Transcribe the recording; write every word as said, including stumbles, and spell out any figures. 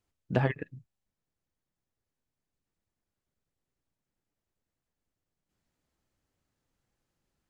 ده حاجة.